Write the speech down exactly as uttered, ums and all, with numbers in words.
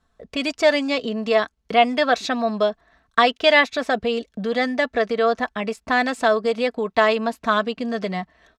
തിരിച്ചറിഞ്ഞ ഇന്ത്യ രണ്ട് വർഷം മുമ്പ് ഐക്യരാഷ്ട്രസഭയിൽ ദുരന്ത പ്രതിരോധ അടിസ്ഥാന സൗകര്യ കൂട്ടായ്മ സ്ഥാപിക്കുന്നതിന്